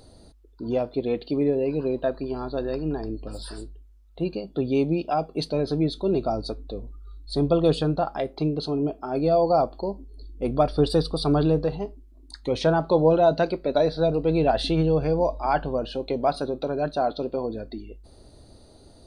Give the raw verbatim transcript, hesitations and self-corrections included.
ये आपकी रेट की वैल्यू हो जाएगी, रेट आपकी यहाँ से आ जाएगी नाइन परसेंट। ठीक है, तो ये भी आप इस तरह से भी इसको निकाल सकते हो। सिंपल क्वेश्चन था, आई थिंक समझ में आ गया होगा आपको। एक बार फिर से इसको समझ लेते हैं। क्वेश्चन आपको बोल रहा था कि पैंतालीस हज़ार रुपये की राशि जो है वो आठ वर्षों के बाद सतहत्तर हज़ार चार सौ रुपये हो जाती है।